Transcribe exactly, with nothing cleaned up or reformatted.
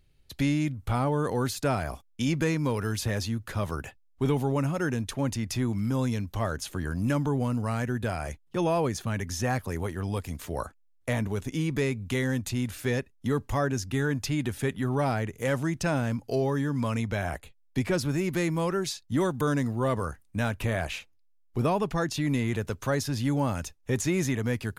Speed, power, or style, eBay Motors has you covered. With over one hundred twenty-two million parts for your number one ride or die, you'll always find exactly what you're looking for. And with eBay Guaranteed Fit, your part is guaranteed to fit your ride every time or your money back. Because with eBay Motors, you're burning rubber, not cash. With all the parts you need at the prices you want, it's easy to make your